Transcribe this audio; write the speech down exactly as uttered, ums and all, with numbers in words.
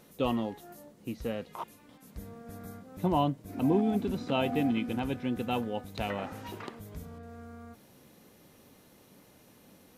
Donald, he said. Come on, I'll move you into the side dim and you can have a drink at that water tower.